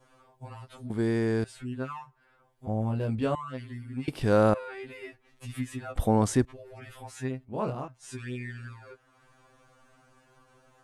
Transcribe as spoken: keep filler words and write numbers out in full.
On a trouvé celui-là. On l'aime bien, il est unique, euh, il est difficile à prononcer pour les Français. Voilà, c'est...